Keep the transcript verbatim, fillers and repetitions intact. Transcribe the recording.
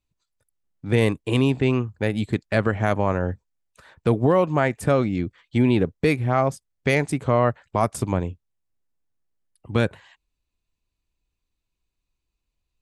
than anything that you could ever have on earth. The world might tell you you need a big house, fancy car, lots of money. But